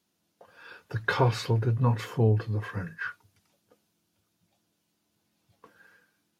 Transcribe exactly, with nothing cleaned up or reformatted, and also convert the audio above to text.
The castle did not fall to the French.